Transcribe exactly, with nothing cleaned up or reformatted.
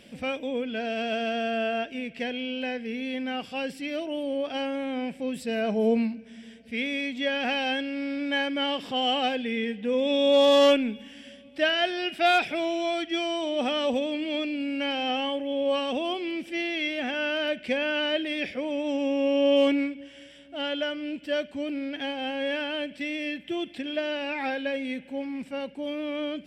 فأولئك الذين خسروا أنفسهم في جهنم خالدون تلفح وجوههم النار وهم فيها كالحون ألم تكن آياتي تتلى عليكم فكنتم